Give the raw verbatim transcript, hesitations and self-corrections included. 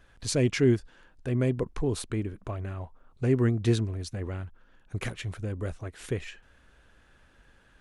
To say truth, they made but poor speed of it by now, labouring dismally as they ran, and catching for their breath like fish.